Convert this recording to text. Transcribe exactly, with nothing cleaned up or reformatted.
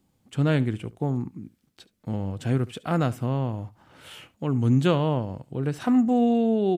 전화 연결이 조금 어, 자유롭지 않아서 오늘 먼저 원래 삼 부